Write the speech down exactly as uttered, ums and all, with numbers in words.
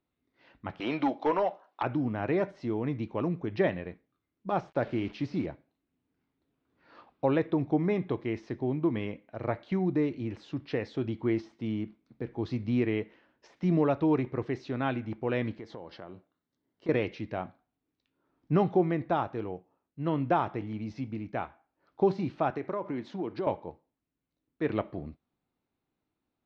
ma che inducono ad una reazione di qualunque genere, basta che ci sia. Ho letto un commento che secondo me racchiude il successo di questi, per così dire, stimolatori professionali di polemiche social, che recita: non commentatelo, non dategli visibilità, così fate proprio il suo gioco. Per l'appunto.